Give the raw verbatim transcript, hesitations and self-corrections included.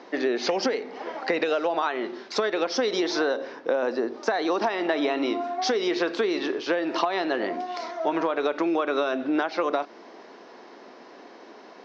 收税给这个罗马人，所以这个税吏是呃在犹太人的眼里，税吏是最惹人讨厌的人。我们说这个中国这个那时候的